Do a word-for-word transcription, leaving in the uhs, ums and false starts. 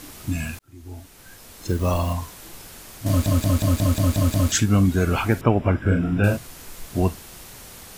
네. 그리고 제가 어, 어, 어, 어, 어, 어, 어, 질병제를 하겠다고 발표했는데 못